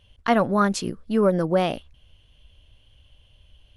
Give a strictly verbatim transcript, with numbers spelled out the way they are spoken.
I don't want you. You are in the way.